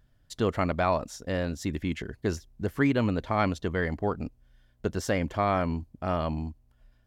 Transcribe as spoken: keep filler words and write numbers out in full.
still trying to balance and see the future, because the freedom and the time is still very important. But at the same time, um,